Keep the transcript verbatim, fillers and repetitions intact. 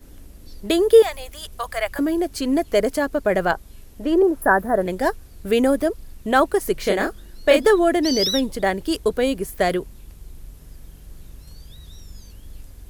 డిమ్మీ అనేది ఒక రకమైన చిన్న తెరచాప పడవ, దీనిని సాధారణంగా వినోదం, నౌక శిక్షణ, పెద్ద ఓడను నిర్వహించడానికి ఉపయోగిస్తారు.